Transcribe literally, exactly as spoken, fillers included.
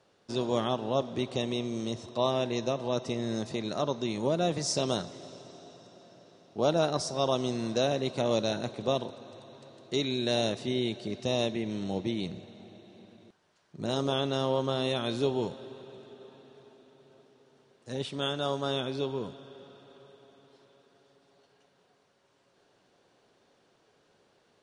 يعزب عن ربك من مثقال ذرة في الأرض ولا في السماء ولا أصغر من ذلك ولا أكبر إلا في كتاب مبين. ما معنى وما يعزب؟ إيش معنى وما يعزب؟